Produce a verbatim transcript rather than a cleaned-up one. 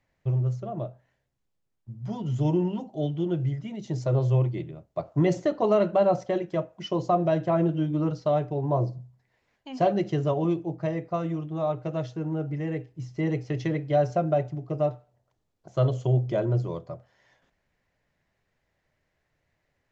zorundasın ama bu zorunluluk olduğunu bildiğin için sana zor geliyor. Bak, meslek olarak ben askerlik yapmış olsam belki aynı duyguları sahip olmazdım. Hı Sen hı. de keza o, o K Y K yurduna arkadaşlarını bilerek, isteyerek, seçerek gelsen belki bu kadar sana soğuk gelmez o ortam.